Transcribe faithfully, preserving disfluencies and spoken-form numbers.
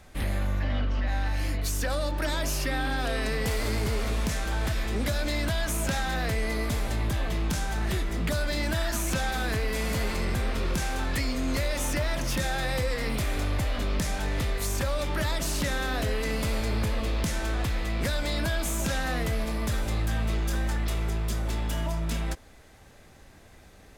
Все прощай, гоминасай, гоминасай, ты не серчай. Все прощай, гоминасай.